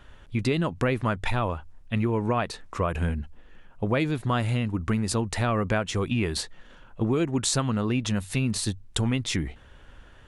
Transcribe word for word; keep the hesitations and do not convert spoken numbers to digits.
"You dare not brave my power, and you are right," cried Herne. "A wave of my hand would bring this old tower about your ears. A word would summon a legion of fiends to torment you."